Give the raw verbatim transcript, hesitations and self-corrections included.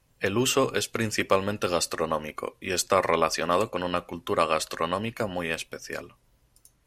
El uso es principalmente gastronómico y está relacionado con una cultura gastronómica muy especial.